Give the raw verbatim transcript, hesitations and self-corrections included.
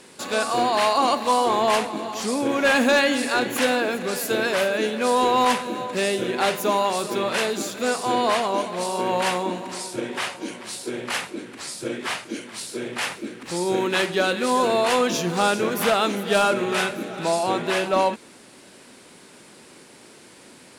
آقام شور هیئت حسین و هیئتات و عشق آقام خون گلوش هنوزم گرمه ما دلم